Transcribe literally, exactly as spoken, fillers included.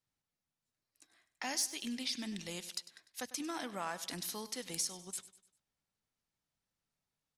As the Englishmen left, Fatima arrived and filled her vessel with